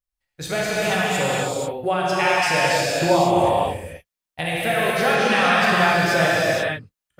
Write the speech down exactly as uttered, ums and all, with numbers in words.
The Special Counsel wants access to all of it. And a federal judge now has come out and said,